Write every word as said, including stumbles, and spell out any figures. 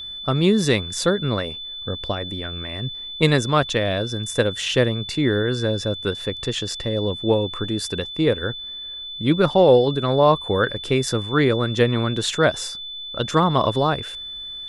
"Amusing, certainly," replied the young man, inasmuch as, instead of shedding tears as at the fictitious tale of woe produced at a theatre, you behold in a law court a case of real and genuine distress, a drama of life.